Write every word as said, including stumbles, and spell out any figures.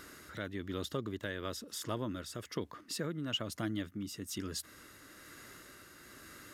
Радіо Білосток вітає вас Славомир Савчук. Сьогодні наша остання в місяці листопад.